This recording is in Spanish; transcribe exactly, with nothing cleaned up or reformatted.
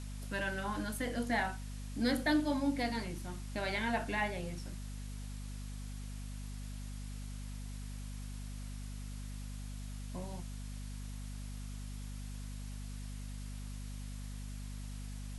Pero no, no sé, o sea, no es tan común que hagan eso, que vayan a la playa y eso. Oh.